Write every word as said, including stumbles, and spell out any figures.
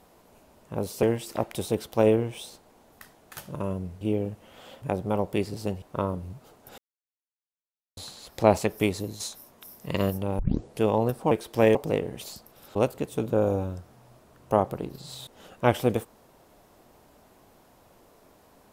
has stairs up to six players. Um, here has metal pieces and um, plastic pieces, and uh, to only four six play players. Let's get to the properties. Actually, before